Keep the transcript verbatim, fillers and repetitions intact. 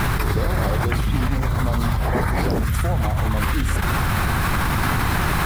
Ja, also das ist, man vormacht und man isst.